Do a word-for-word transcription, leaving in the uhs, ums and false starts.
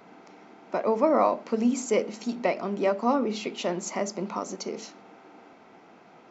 But overall police said feedback on the alcohol restrictions has been positive